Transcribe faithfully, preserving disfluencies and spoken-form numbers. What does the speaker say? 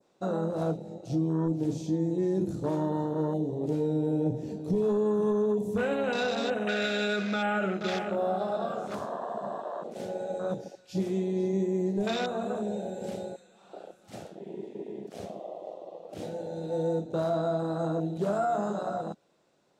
جون شیر خواره کوفه مردم آزاره کینه برگرد